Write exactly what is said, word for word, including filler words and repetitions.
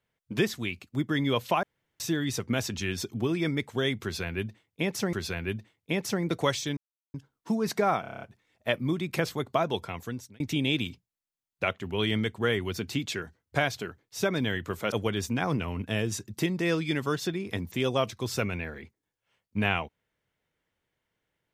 This week, we bring you a five series of messages William McRae presented, answering presented, answering the question, who is God? At Moody Keswick Bible Conference, nineteen eighty. Doctor William McRae was a teacher, pastor, seminary professor of what is now known as Tyndale University and Theological Seminary. Now,